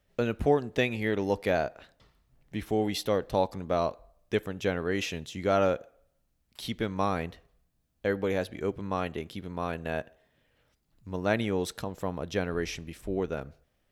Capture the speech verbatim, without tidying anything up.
an important thing here to look at before we start talking about different generations. You got to keep in mind, everybody has to be open-minded and keep in mind that millennials come from a generation before them.